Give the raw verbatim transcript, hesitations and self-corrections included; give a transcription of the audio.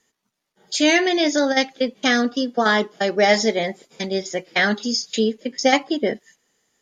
Chairman is elected county-wide by residents and is the county's chief executive.